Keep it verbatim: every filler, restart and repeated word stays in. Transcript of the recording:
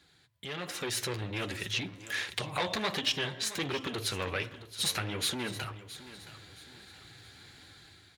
i ona Twojej strony nie odwiedzi, to automatycznie z tej grupy docelowej zostanie usunięta.